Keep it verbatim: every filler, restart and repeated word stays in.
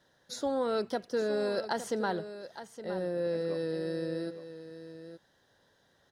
Le son euh, capte euh, assez mal. Euh, assez mal. Euh...